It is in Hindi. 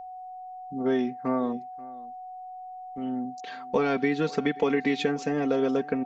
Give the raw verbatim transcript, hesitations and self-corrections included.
वही हाँ। हम्म। और अभी जो सभी पॉलिटिशियंस हैं अलग अलग